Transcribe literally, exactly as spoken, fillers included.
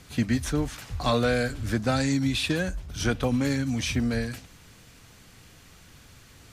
kibiców, ale wydaje mi się, że to my musimy